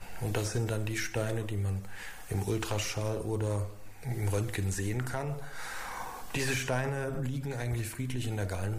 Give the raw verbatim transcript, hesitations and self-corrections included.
Und das sind dann die Steine, die man im Ultraschall oder im Röntgen sehen kann. Diese Steine liegen eigentlich friedlich in der Gallenblase.